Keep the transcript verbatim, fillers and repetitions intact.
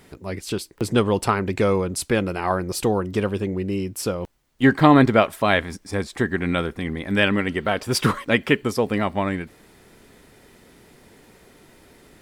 Like, it's just, there's no real time to go and spend an hour in the store and get everything we need, so. Your comment about five has, has triggered another thing to me, and then I'm going to get back to the story. I kicked this whole thing off wanting to